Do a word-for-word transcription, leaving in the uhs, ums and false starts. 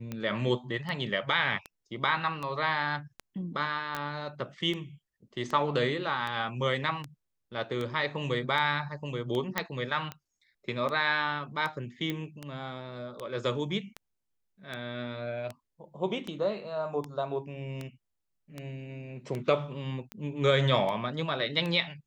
lẻ một đến hai nghìn lẻ ba thì ba năm nó ra Ừ. ba tập phim, thì sau đấy là mười năm, là từ hai không một ba, hai không một bốn, hai không một lăm thì nó ra ba phần phim, ờ, gọi là The Hobbit. Ờ, Hobbit thì đấy, ờ, một là một ừm, chủng tộc ừm, người nhỏ mà nhưng mà lại nhanh nhẹn,